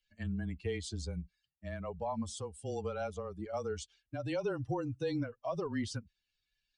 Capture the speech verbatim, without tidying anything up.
in many cases. And, and Obama's so full of it, as are the others. Now, the other important thing, that other recent